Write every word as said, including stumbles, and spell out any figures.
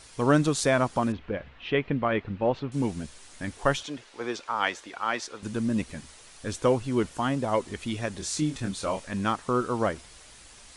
Lorenzo sat up on his bed, shaken by a convulsive movement, and questioned with his eyes the eyes of the Dominican, as though he would find out if he had deceived himself and not heard aright.